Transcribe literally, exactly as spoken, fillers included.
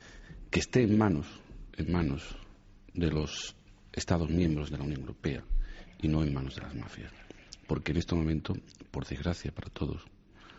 que esté en manos, en manos de los Estados miembros de la Unión Europea y no en manos de las mafias. Porque en este momento, por desgracia para todos,